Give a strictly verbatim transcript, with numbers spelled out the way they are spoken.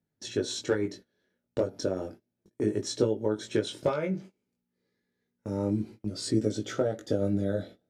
It's just straight, but uh, it, it still works just fine. Um, you'll see there's a track down there.